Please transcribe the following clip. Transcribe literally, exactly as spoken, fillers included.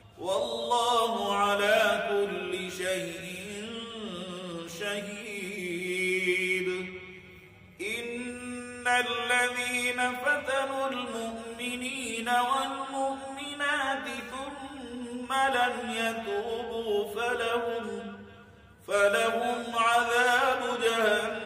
والله على كل شيء شهيد. إن الذين فتنوا المؤمنين والمؤمنات ثم لم يتوبوا فلهم فلهم عذاب جهنم